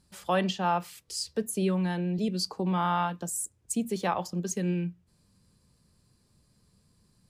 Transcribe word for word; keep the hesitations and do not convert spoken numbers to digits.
Freundschaft, Beziehungen, Liebeskummer, das zieht sich ja auch so ein bisschen